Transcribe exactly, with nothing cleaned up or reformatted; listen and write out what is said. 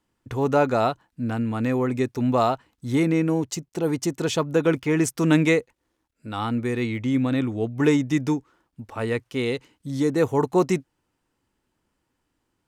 ಹೋದಾಗ ನನ್ ಮನೆ ಒಳ್ಗೆ ತುಂಬಾ ಏನೇನೋ ಚಿತ್ರವಿಚಿತ್ರ ಶಬ್ದಗಳ್ ಕೇಳಿಸ್ತು ನಂಗೆ. ನಾನ್ ಬೇರೆ ಇಡೀ ಮನೆಲ್ ಒಬ್ಳೇ ಇದ್ದಿದ್ದು, ಭಯಕ್ಕೆ ಎದೆ ಹೊಡ್ಕೋತಿತ್.